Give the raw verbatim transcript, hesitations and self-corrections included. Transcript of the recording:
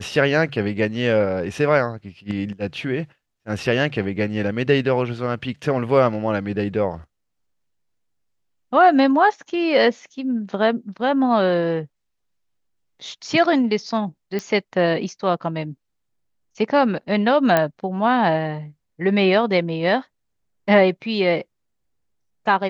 Syrien qui avait gagné, euh, et c'est vrai, hein, qui- qui- il l'a tué. C'est un Syrien qui avait gagné la médaille d'or aux Jeux Olympiques. Tu sais, on le voit à un moment, la médaille d'or. Ouais, mais moi, ce qui, euh, ce qui me vra- vraiment, euh, je tire une leçon de cette euh, histoire quand même. C'est comme un homme, euh, pour moi, euh, le meilleur des meilleurs. Euh, et puis, euh, carrément.